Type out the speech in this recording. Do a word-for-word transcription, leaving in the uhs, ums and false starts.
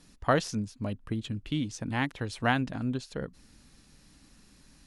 Parsons might preach on peace, and actors rant and disturb.